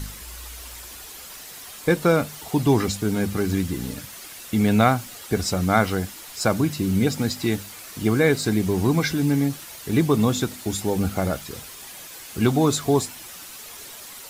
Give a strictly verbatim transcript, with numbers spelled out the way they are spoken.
Это художественное произведение. Имена, персонажи, события и местности являются либо вымышленными, либо носят условный характер. Любое сходство